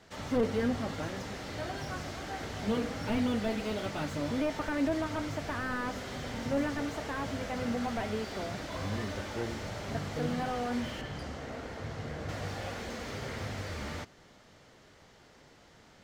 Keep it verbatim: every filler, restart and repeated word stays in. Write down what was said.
Hindi na makapasok. Noon, ay, noon ba hindi kayo nakapasok? Hindi pa kami, doon lang kami sa taas. Doon lang kami sa taas, hindi kami bumaba dito. Hmm, dakol. Dakol na ron.